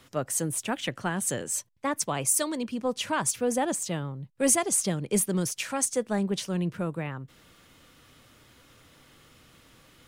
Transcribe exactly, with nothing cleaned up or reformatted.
books, and structure classes. That's why so many people trust Rosetta Stone. Rosetta Stone is the most trusted language learning program.